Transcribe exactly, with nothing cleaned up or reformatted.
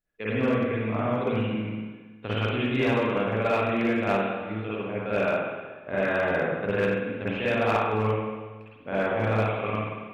يا ابني هو الفيلم انا ممكن تشرحلي فيها برضه، انا بحب العب فيديو جيمز على الكمبيوتر، وبحب آه، بدل التمشية بلعب كورة، آه، بحب العب شطرنج.